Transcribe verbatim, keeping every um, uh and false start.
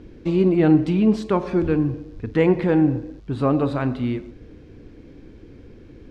die ihn ihren Dienst erfüllen. Wir denken besonders an die